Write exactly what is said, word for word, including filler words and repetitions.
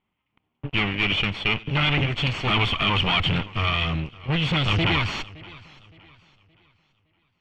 You ever get a chance to? No, I didn't get a chance to. I was I was watching it. Um, Where'd you sign C B S?